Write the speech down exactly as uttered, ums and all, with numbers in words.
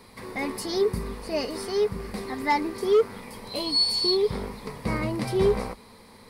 thirteen, sixteen, seventeen, eighteen, nineteen.